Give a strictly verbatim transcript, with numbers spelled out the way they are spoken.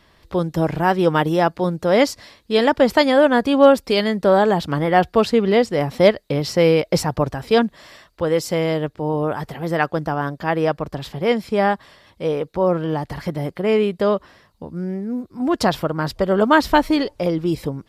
punto radio maría punto es y en la pestaña donativos tienen todas las maneras posibles de hacer ese, esa aportación. Puede ser por a través de la cuenta bancaria, por transferencia, eh, por la tarjeta de crédito, muchas formas, pero lo más fácil, el Bizum.